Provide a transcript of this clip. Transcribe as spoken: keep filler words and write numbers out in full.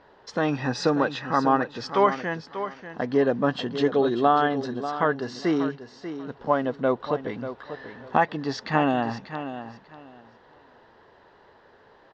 This thing has so much harmonic distortion, I get a bunch of jiggly lines and it's hard to see the point of no clipping. I can just kind of